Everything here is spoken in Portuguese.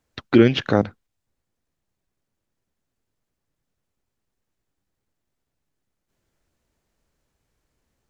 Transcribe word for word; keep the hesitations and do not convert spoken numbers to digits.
grande, cara.